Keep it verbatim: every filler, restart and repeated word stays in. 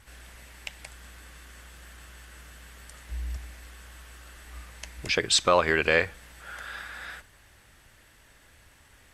Wish I could spell here today.